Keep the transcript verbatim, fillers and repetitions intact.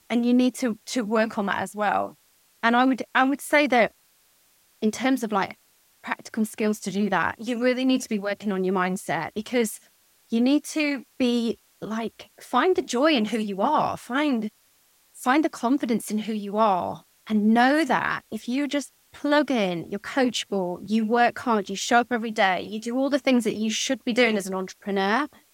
and you need to to work on that as well. And I would I would say that in terms of like practical skills to do that, you really need to be working on your mindset, because you need to be like, find the joy in who you are, find find the confidence in who you are, and know that if you just plug in, you're coachable, you work hard, you show up every day, you do all the things that you should be doing as an entrepreneur,